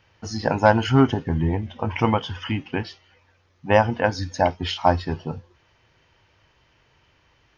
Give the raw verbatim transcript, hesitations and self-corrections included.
sich an seine Schulter gelehnt und schlummerte friedlich, während er sie zärtlich streichelte.